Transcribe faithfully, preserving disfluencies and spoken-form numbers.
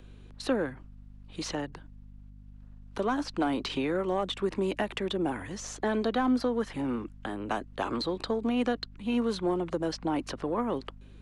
"Sir," he said, "the last knight here lodged with me Ector de Maris, and a damsel with him, and that damsel told me that he was one of the best knights of the world.